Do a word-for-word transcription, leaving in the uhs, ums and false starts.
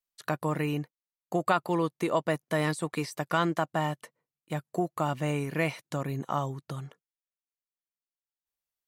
roskakoriin, kuka kulutti opettajan sukista kantapäät ja kuka vei rehtorin auton.